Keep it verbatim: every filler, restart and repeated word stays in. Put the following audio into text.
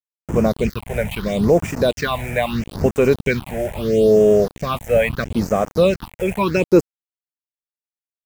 până când să punem ceva în loc și de aceea ne-am hotărât pentru o fază etapizată. Încă o dată